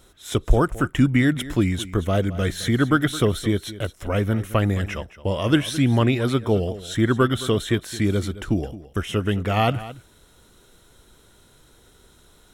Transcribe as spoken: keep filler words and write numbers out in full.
Support for Two Beards Please provided by Cedarburg Associates at Thrivent Financial. While others see money as a goal, Cedarburg Associates see it as a tool for serving God,